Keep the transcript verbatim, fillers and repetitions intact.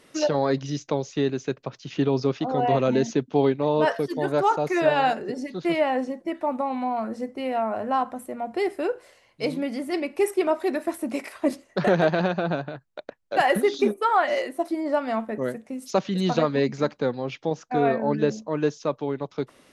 question existentielle, cette partie philosophique, on doit la Ouais. laisser pour une Bah, autre figure-toi que conversation. euh, j'étais euh, j'étais pendant mon j'étais euh, là à passer mon P F E et je Mhm. me disais mais qu'est-ce qui m'a pris de faire cette école? Ça, cette question, euh, ça finit jamais en fait. Ouais. Cette question Ça finit disparaît jamais, jamais. exactement. Je pense Ouais, qu'on laisse, je- on laisse ça pour une autre